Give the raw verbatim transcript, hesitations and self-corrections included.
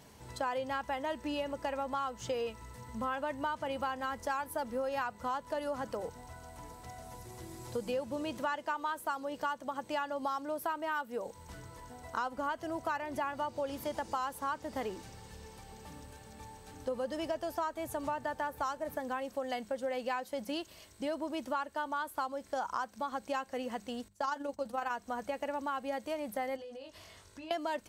ચારેયના panel PM કરવામાં આવશે। ભાણવડમાં પરિવારના ચાર સભ્યોએ આપઘાત કર્યો હતો। તો દેવભૂમિ દ્વારકામાં સામૂહિક આત્મહત્યાનો મામલો સામે આવ્યો। આપઘાતનું કારણ જાણવા પોલીસે તપાસ હાથ ધરી। તો વધુ વિગતો સાથે સંવાદદાતા સાગર સંઘાણી ફોન લાઈન પર જોડાઈ ગયા છે। જી, દેવભૂમિ દ્વારકામાં સામૂહિક આત્મહત્યા કરી હતી, ચાર લોકો દ્વારા આત્મહત્યા કરવામાં આવી હતી અને જેને લઈને પીએમ